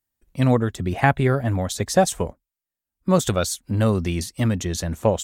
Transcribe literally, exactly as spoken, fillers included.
in order to be happier and more successful. Most of us know these images and false